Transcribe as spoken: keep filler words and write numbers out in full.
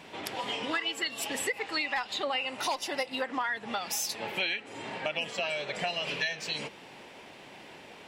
What is it specifically about Chilean culture that you admire the most? The food, but also the colour, the dancing.